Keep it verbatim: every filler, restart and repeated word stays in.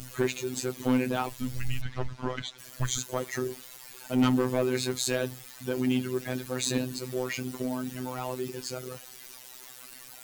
Christians have pointed out that we need to come to Christ, which is quite true. A number of others have said that we need to repent of our sins, abortion, porn, immorality, et cetera.